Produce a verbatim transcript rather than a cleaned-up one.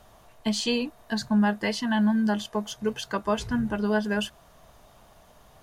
Així, es converteixen en un dels pocs grups que aposten per dues veus feminines.